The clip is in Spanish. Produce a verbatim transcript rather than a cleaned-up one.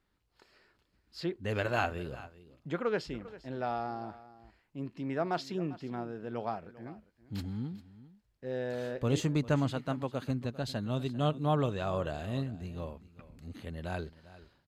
Sí. De verdad, digo. Yo creo que sí, yo creo que sí. en la intimidad más íntima de, del hogar. ¿eh? Uh-huh. Eh, Por eso invitamos a tan poca gente a casa. No, no, no hablo de ahora, ¿eh? Digo, en general.